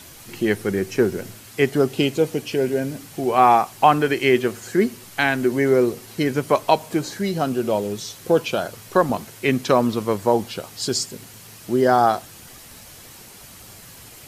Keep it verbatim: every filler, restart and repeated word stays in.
care for their children. It will cater for children who are under the age of three, and we will cater for up to three hundred dollars per child per month in terms of a voucher system. We are